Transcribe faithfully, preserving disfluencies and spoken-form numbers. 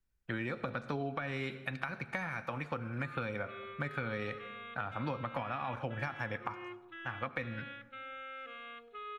อยู่ดีๆก็เปิดประตูไปแอนตาร์กติกาตรงที่คนไม่เคยแบบไม่เคยอ่าสำรวจมาก่อนแล้วเอาธงชาติไทยไปปักอ่าก็เป็น